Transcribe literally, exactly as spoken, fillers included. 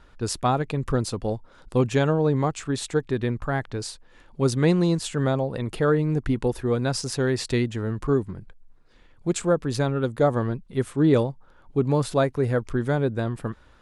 despotic in principle, though generally much restricted in practice, was mainly instrumental in carrying the people through a necessary stage of improvement. Which representative government, if real, would most likely have prevented them from